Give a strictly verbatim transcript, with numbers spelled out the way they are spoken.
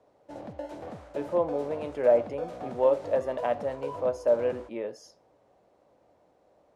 Before moving into writing, he worked as an attorney for several years.